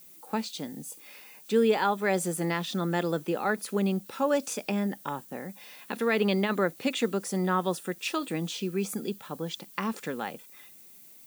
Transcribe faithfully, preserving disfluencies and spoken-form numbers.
questions. Julia Alvarez is a National Medal of the Arts winning poet and author. After writing a number of picture books and novels for children, she recently published Afterlife.